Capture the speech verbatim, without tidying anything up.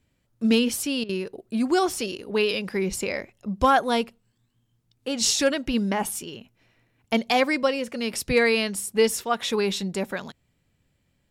may see, you will see weight increase here, but like it shouldn't be messy. And everybody is going to experience this fluctuation differently.